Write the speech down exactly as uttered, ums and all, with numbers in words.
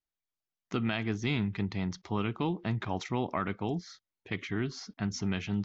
The magazine contains political and cultural articles, pictures, and submissions